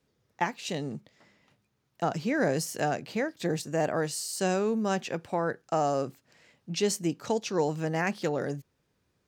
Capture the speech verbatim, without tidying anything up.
action uh, heroes, uh, characters that are so much a part of just the cultural vernacular.